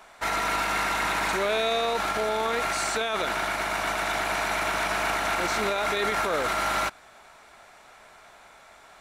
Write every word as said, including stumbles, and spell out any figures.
twelve point seven. Listen to that baby purr.